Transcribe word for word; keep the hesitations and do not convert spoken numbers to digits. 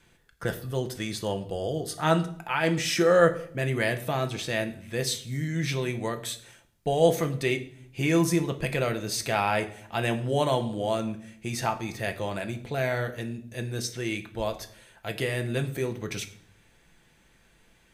Cliftonville to these long balls. And I'm sure many Red fans are saying this usually works. Ball from deep, Hale's able to pick it out of the sky, and then one-on-one, he's happy to take on any player in, in this league. But again, Linfield were just